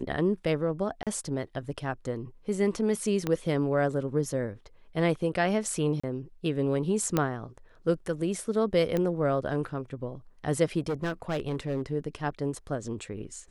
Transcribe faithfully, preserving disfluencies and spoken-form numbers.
an unfavorable estimate of the captain. His intimacies with him were a little reserved, and I think I have seen him, even when he smiled, look the least little bit in the world uncomfortable, as if he did not quite enter into the captain's pleasantries.